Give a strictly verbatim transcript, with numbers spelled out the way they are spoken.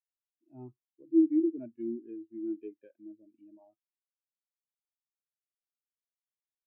Uh, what you're really going to do is you're going to take the Amazon E M R